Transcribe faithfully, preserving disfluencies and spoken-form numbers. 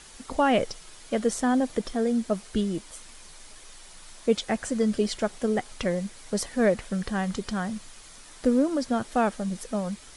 quiet, yet the sound of the telling of beads, which accidentally struck the lectern, was heard from time to time. The room was not far from his own,